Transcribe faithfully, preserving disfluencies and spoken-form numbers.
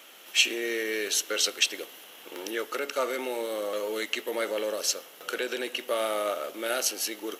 și sper să câștigăm. Eu cred că avem o, o echipă mai valoroasă. Cred în echipa mea, sunt sigur